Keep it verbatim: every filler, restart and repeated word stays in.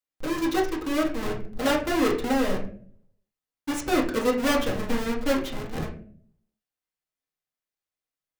It was a just accord for me, and I'll pay it tomorrow." He spoke as if Roger had been reproaching him.